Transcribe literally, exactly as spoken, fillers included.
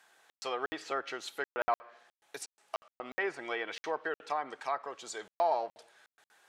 So the researchers figured out, it's amazingly, in a short period of time, the cockroaches evolved